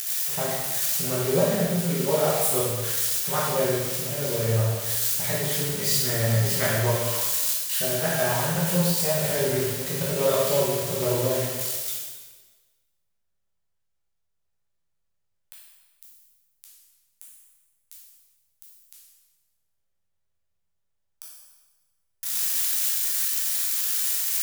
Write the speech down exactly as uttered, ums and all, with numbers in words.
طيب هما دلوقتي هنشوف الوضع اصلا طبعا تبقى حاجه صغيره محدش يشوف اسم اسم عباره فلا عندك فرصه تعمل حاجه دي ممكن تاخد دوري ابطال تاخد دوري